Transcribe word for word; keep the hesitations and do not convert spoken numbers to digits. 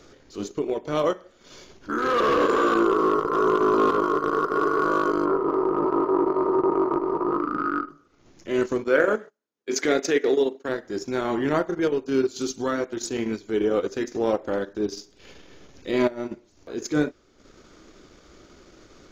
So let's put more power. And from there, it's going to take a little practice. Now, you're not going to be able to do this just right after seeing this video. It takes a lot of practice. And it's going to